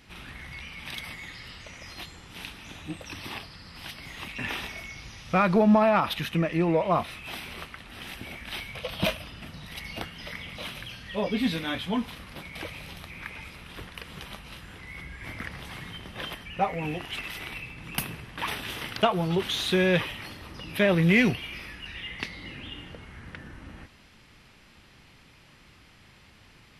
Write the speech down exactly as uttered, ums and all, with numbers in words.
If I go on my ass just to make you lot laugh. Oh, this is a nice one. That one looks. That one looks uh, fairly new.